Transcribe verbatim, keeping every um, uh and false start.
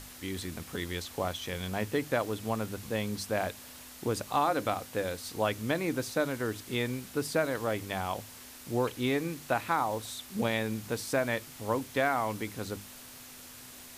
using the previous question. And I think that was one of the things that was odd about this. Like, many of the senators in the Senate right now were in the House when the Senate broke down because of